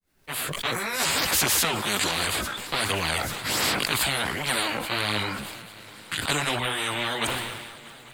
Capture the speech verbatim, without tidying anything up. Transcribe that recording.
This is so good live, by the way. If you're, you know, um, I don't know where you are with